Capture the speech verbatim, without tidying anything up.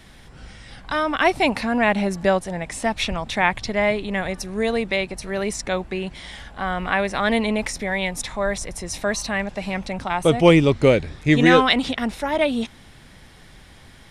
Um, I think Conrad has built an exceptional track today. You know, it's really big, it's really scopy. Um, I was on an inexperienced horse. It's his first time at the Hampton Classic. But boy, he looked good. He you know, and he, on Friday he